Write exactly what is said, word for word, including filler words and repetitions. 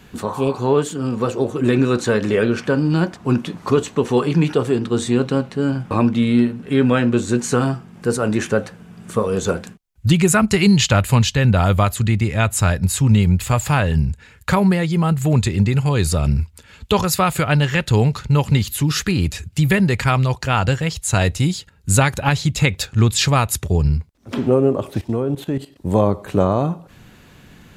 Fachwerkhaus, was auch längere Zeit leer gestanden hat. Und kurz bevor ich mich dafür interessiert hatte, haben die ehemaligen Besitzer das an die Stadt veräußert. Die gesamte Innenstadt von Stendal war zu D D R-Zeiten zunehmend verfallen. Kaum mehr jemand wohnte in den Häusern. Doch es war für eine Rettung noch nicht zu spät. Die Wende kam noch gerade rechtzeitig, sagt Architekt Lutz Schwarzbrunn. neunundachtzig, neunzig war klar,